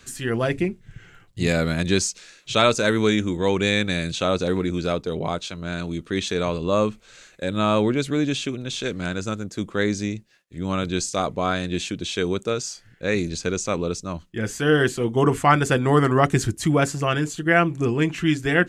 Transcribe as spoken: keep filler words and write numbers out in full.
to your liking. Yeah, man. Just shout out to everybody who wrote in, and shout out to everybody who's out there watching, man. We appreciate all the love. And uh, we're just really just shooting the shit, man. There's nothing too crazy. If you want to just stop by and just shoot the shit with us, hey, just hit us up. Let us know. Yes, sir. So go to find us at Northern Ruckus with two S's on Instagram. The link tree's there.